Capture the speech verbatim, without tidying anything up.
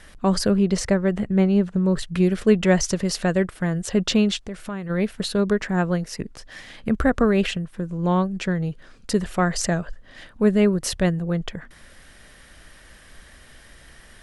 Also, he discovered that many of the most beautifully dressed of his feathered friends had changed their finery for sober traveling suits, in preparation for the long journey to the far south, where they would spend the winter.